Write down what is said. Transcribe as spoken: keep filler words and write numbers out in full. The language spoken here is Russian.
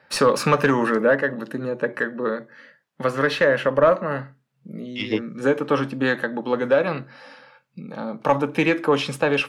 Все, смотрю уже, да, как бы ты меня так как бы возвращаешь обратно, и mm-hmm. за это тоже тебе как бы благодарен. Правда, ты редко очень ставишь